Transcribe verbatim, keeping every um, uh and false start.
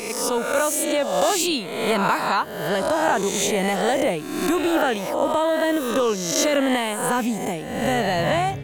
jsou prostě boží. Jen bacha, v Letohradu už je nehledej. Do bývalých obaloven v Dolní Čermné zavítej. w w w